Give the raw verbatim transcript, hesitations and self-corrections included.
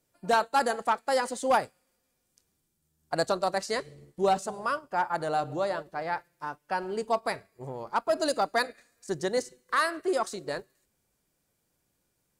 data dan fakta yang sesuai. Ada contoh teksnya, buah semangka adalah buah yang kaya akan likopen. Oh, apa itu likopen? Sejenis antioksidan